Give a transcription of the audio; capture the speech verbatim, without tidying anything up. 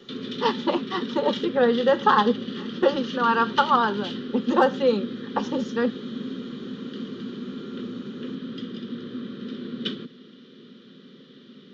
Esse grande detalhe. A gente não era famosa. Então, assim, a gente não...